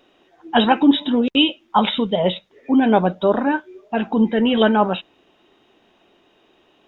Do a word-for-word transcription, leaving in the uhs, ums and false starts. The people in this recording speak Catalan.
Es va construir al sud-est una nova torre per contenir la nova estació.